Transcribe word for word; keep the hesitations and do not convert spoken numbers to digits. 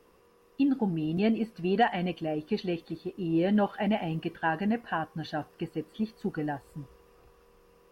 In Rumänien ist weder eine gleichgeschlechtliche Ehe noch eine eingetragene Partnerschaft gesetzlich zugelassen.